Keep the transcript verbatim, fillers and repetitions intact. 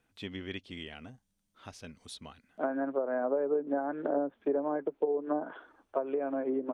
വിവരിക്കുകയാണ് ഹസൻ ഉസ്മാൻ. ഞാൻ പറയാം, അതായത് ഞാൻ സ്ഥിരമായിട്ട് പോകുന്ന പള്ളിയാണ് ഈ